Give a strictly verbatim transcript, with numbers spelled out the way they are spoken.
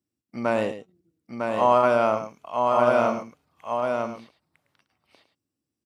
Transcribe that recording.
Mate, mate, I am, I am, I am.